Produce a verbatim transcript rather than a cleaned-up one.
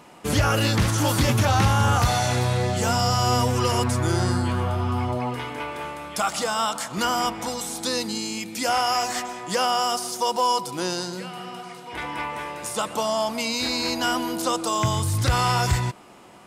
Wiary w człowieka. Ja ulotny, tak jak na pustyni piach. Ja swobodny, zapominam co to strach.